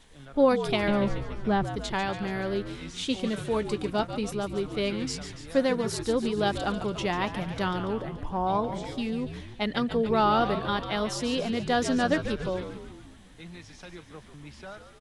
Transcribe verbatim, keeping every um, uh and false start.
Poor Carol, laughed the child merrily. She can afford to give up these lovely things, for there will still be left Uncle Jack and Donald and Paul and Hugh and Uncle Rob and Aunt Elsie and a dozen other people.